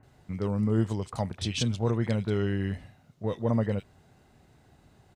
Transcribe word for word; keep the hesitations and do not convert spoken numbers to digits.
the removal of competitions. What are we going to do? What, what am I going to